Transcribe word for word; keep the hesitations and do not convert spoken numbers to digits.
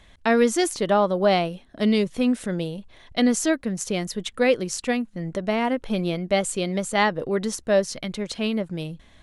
I resisted all the way, a new thing for me, and a circumstance which greatly strengthened the bad opinion Bessie and Miss Abbott were disposed to entertain of me.